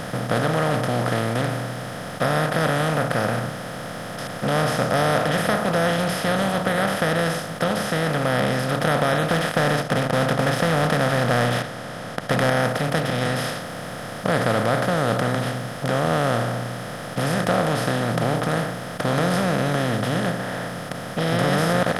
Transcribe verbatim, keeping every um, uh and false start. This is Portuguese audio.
Vai demorar um pouco ainda. Ah, caramba, cara. Nossa, ah, de faculdade em si eu não vou pegar férias tão cedo, mas do trabalho eu tô de férias por enquanto. Eu comecei ontem, na verdade. Pegar trinta dias. Ué, cara, bacana. Pra mim dar uma... visitar vocês um pouco, né? Pelo menos um, um meio-dia. E o problema